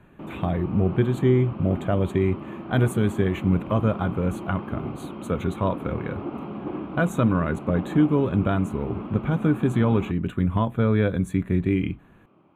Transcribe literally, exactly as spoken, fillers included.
high morbidity, mortality, and association with other adverse outcomes, such as heart failure. As summarized by Tugel and Bansal, the pathophysiology between heart failure and C K D